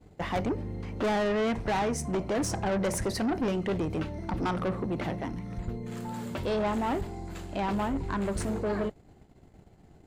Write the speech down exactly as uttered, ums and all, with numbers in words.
দেখাই দিম ইয়াৰে প্ৰাইস ডিটেইলছ আৰু ডেসক্ৰিপচনত লিংকটো দি দিম আপোনালোকৰ সুবিধাৰ কাৰণে এয়া মই এয়া মই আনবক্সিং কৰিবলৈ